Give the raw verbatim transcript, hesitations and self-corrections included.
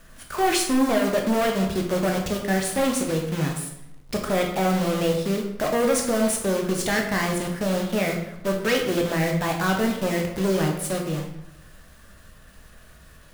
Of course we know that northern people want to take our slaves away from us, declared Eleanor Mayhew, the oldest girl in school whose dark eyes and curling hair were greatly admired by auburn-haired, blue-eyed Sylvia.